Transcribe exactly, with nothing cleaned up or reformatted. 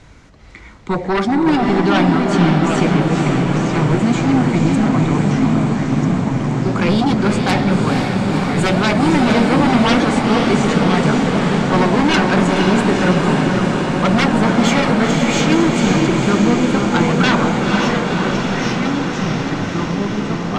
По кожному індивідуально оцінюємо всі для визначення механізму контролю шуму. В Україні достатньо води. За два дні мобілізовано майже сто тисяч громадян. Половина резервісти тероборони. Однак захищати батьківщину – це не тільки обов'язок, а й право.